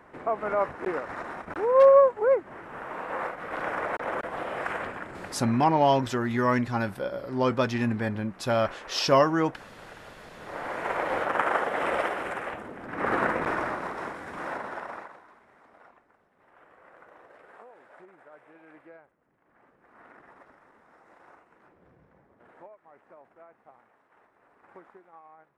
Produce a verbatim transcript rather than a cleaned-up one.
coming up here. Woo-wee! Some monologues or your own kind of uh, low-budget independent uh, show reel. That time, pushing on.